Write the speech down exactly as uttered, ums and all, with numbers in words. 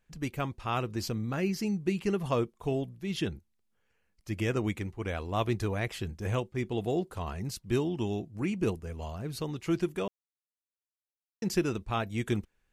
to become part of this amazing beacon of hope called Vision. Together we can put our love into action to help people of all kinds build or rebuild their lives on the truth of God. Consider the part you can